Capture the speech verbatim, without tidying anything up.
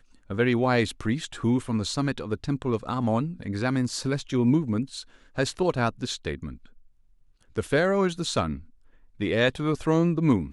a very wise priest who, from the summit of the temple of Ammon, examines celestial movements, has thought out this statement. The pharaoh is the sun, the heir to the throne the moon.